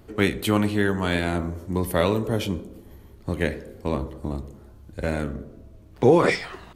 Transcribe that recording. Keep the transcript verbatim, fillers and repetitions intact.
Wait, do you want to hear my um, Will Ferrell impression? Okay, hold on, hold on. Um, Boy,